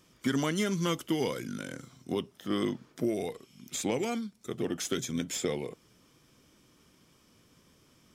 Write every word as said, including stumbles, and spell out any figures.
перманентно актуальная. Вот по словам, которые, кстати, написала